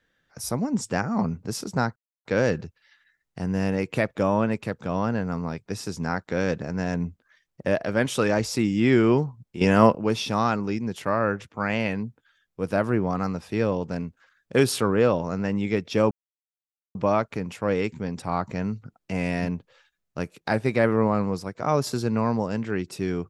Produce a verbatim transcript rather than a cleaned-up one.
someone's down. This is not good. And then it kept going, it kept going. And I'm like, this is not good. And then eventually I see you, you know, with Sean leading the charge, praying with everyone on the field. And it was surreal. And then you get Joe Buck and Troy Aikman talking. And like, I think everyone was like, oh, this is a normal injury to